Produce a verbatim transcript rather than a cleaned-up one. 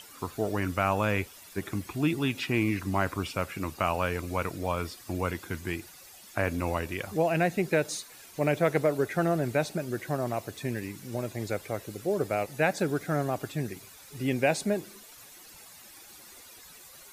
for Fort Wayne Ballet that completely changed my perception of ballet and what it was and what it could be. I had no idea. Well, and I think that's, when I talk about return on investment and return on opportunity, one of the things I've talked to the board about, that's a return on opportunity. The investment